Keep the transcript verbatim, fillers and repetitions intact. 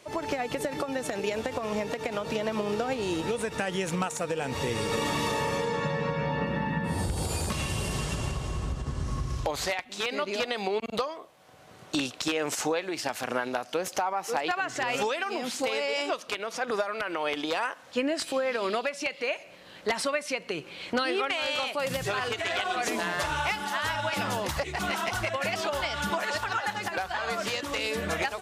Porque hay que ser condescendiente con gente que no tiene mundo y... Los detalles más adelante. O sea, ¿quién no tiene mundo? ¿Y quién fue, Luisa Fernanda? ¿Tú estabas ¿Tú ahí? Estabas ahí? ¿Fueron ustedes fue? los que no saludaron a Noelia? ¿Quiénes fueron? ¿O B siete? Las O B siete. No, digo, no, digo, soy de Palma. Ah, bueno. Por eso, por eso no las saludamos. Las O B siete.